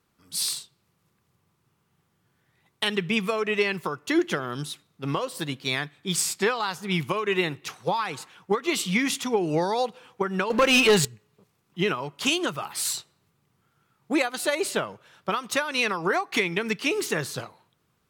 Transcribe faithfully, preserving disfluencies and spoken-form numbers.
And to be voted in for two terms, the most that he can, he still has to be voted in twice. We're just used to a world where nobody is, you know, king of us. We have a say-so. But I'm telling you, in a real kingdom, the king says so.